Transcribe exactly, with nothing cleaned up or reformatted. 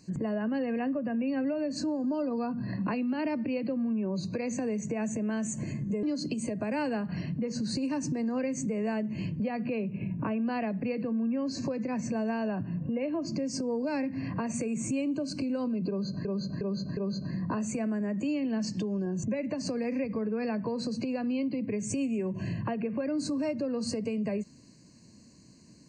La dama de blanco también habló de su homóloga Aymara Prieto Muñoz, presa desde hace más de años y separada de sus hijas menores de edad, ya que Aymara Prieto Muñoz fue trasladada lejos de su hogar a seiscientos kilómetros hacia Manatí en Las Tunas. Berta Soler recordó el acoso, hostigamiento y presidio al que fueron sujetos los setenta y